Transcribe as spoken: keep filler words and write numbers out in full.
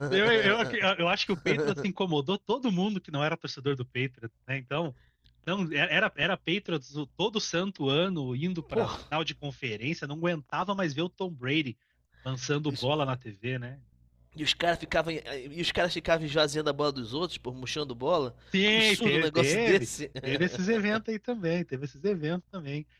Eu, eu, eu acho que o Patriots incomodou todo mundo que não era torcedor do Patriots, né? Então, então era, era Patriots todo santo ano, indo para final de conferência, não aguentava mais ver o Tom Brady lançando Isso. bola na T V, né? E os caras ficavam, e os caras ficavam esvaziando a bola dos outros, por murchando bola. Sim, teve, um negócio teve, desse. teve esses eventos aí também, teve esses eventos também.